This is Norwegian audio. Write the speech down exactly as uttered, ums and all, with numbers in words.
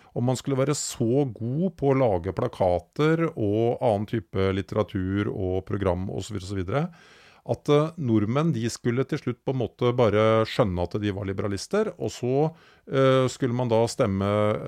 om man skulle være så god på å lage plakater og annen type litteratur og program og så videre, så videre, at uh, nordmenn de skulle til slutt på en måte bare skjønne at de var liberalister, og så uh, skulle man da stemme